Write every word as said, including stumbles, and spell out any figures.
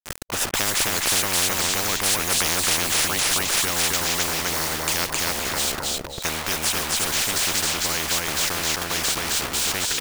with the passion of showing more to the band and freak freak show and bins and sort of pieces of device turning places and